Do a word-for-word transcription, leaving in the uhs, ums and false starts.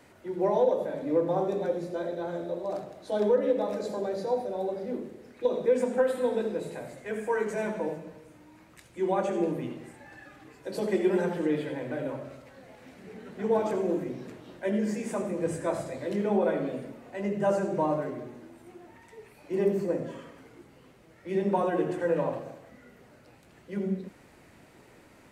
You were all a family. You were bonded by this La ilaha illallah. So I worry about this for myself and all of you. Look, there's a personal litmus test. If, for example, you watch a movie. It's okay, you don't have to raise your hand, I know. You watch a movie, and you see something disgusting, and you know what I mean, and it doesn't bother you. You didn't flinch. You didn't bother to turn it off. You